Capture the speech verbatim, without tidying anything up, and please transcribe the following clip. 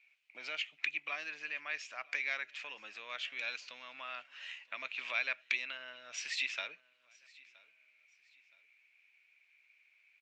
Mas eu acho que o Peaky Blinders ele é mais a pegada que tu falou, mas eu acho que o Yellowstone é uma, é uma que vale a pena assistir, sabe?